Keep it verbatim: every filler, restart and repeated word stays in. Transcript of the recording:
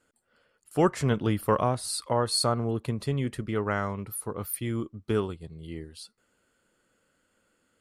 Fortunately for us, our sun will continue to be around for a few billion years.